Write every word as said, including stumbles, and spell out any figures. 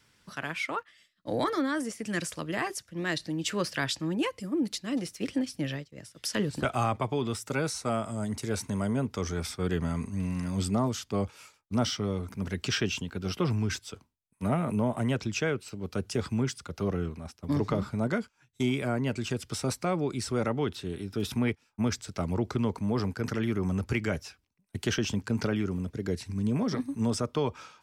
хорошо, он у нас действительно расслабляется, понимает, что ничего страшного нет, и он начинает действительно снижать вес. Абсолютно. А по поводу стресса, интересный момент тоже я в свое время узнал, что наш, например, кишечник, это же тоже мышцы. Да, но они отличаются вот от тех мышц, которые у нас там в руках uh-huh. и ногах, и они отличаются по составу и своей работе. И то есть мы мышцы там рук и ног можем контролируемо напрягать, а кишечник контролируемо напрягать мы не можем, uh-huh. но зато